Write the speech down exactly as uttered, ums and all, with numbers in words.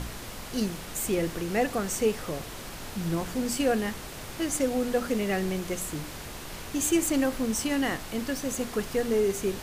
Y si el primer consejo no funciona, el segundo generalmente sí. Y si ese no funciona, entonces es cuestión de decir,